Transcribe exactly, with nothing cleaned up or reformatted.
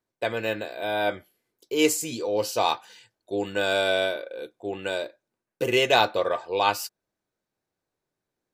tämmönen äh, esiosa, kun, äh, kun Predator laskee